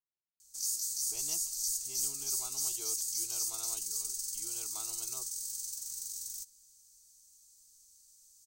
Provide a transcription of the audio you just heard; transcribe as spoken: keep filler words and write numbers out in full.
Bennett tiene un hermano mayor y una hermana mayor y un hermano menor.